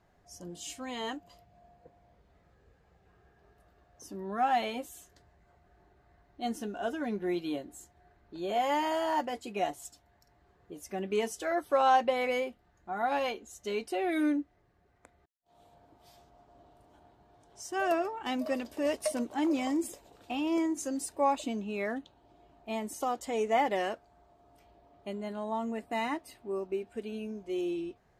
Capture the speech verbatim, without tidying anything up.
some shrimp, some rice, and some other ingredients. Yeah, I bet you guessed. It's going to be a stir fry, baby. All right, stay tuned. So I'm going to put some onions and some squash in here and saute that up. And then along with that, we'll be putting the